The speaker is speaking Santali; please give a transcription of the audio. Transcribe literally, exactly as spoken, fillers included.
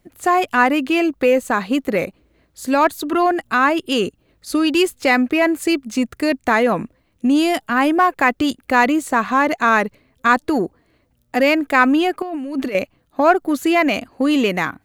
ᱢᱤᱛ ᱥᱟᱭ ᱟᱨᱮᱜᱮᱞ ᱯᱮ ᱥᱟᱹᱦᱤᱛ ᱨᱮ ᱥᱞᱚᱴᱥᱵᱨᱳᱱ ᱟᱭ ᱮ ᱥᱩᱭᱰᱤᱥ ᱪᱟᱢᱯᱤᱭᱚᱱᱥᱤᱯ ᱡᱤᱛᱠᱟᱹᱨ ᱛᱟᱭᱚᱢ, ᱱᱤᱭᱟᱹ ᱟᱭᱢᱟ ᱠᱟᱹᱴᱤᱡ ᱠᱟᱹᱨᱤ ᱥᱟᱦᱟᱨ ᱟᱨ ᱟᱹᱛᱩ ᱨᱮᱱ ᱠᱟᱹᱢᱤᱭᱟᱹ ᱠᱚ ᱢᱩᱫᱽᱨᱮ ᱦᱚᱲ ᱠᱩᱥᱤᱭᱟᱱ ᱮ ᱦᱩᱭ ᱞᱮᱱᱟ ᱾